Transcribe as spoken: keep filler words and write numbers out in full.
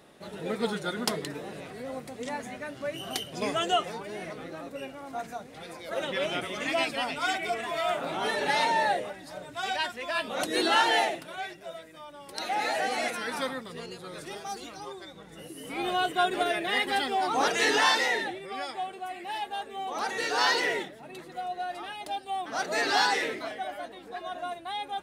శ్రీనివాస్ గౌడ్ గారి నాయకత్వం వర్ధిల్లాలి శ్రీనివాస్ గౌడ్ గారి నాయకత్వం వర్ధిల్లాలి హరీష్ రావు గారి నాయకత్వం వర్ధిల్లాలి సతీష్ కుమార్ గారి నాయకత్వం